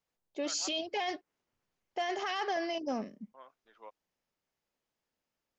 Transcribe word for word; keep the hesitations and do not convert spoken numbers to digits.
就行，但但他的那种，嗯，你说，